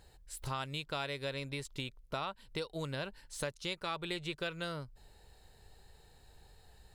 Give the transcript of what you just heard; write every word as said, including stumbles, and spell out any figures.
स्थानी कारीगरें दी सटीकता ते हुनर सच्चैं काबले-जिकर न।